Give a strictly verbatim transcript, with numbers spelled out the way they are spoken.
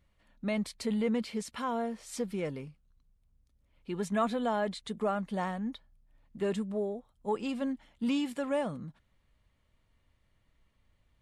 meant to limit his power severely. He was not allowed to grant land, go to war, or even leave the realm.